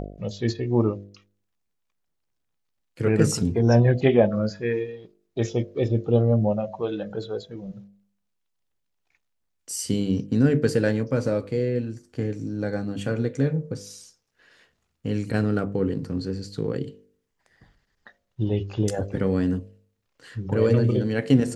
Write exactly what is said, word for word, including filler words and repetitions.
no estoy seguro, Creo que pero creo que sí. el año que ganó ese, ese, ese premio Mónaco, él empezó de segundo. Sí, y no, y pues el año pasado que, el, que la ganó Charles Leclerc, pues él ganó la pole, entonces estuvo ahí. Leclerc. Pero bueno, pero Bueno, bueno, Gino, hombre, mira que en esta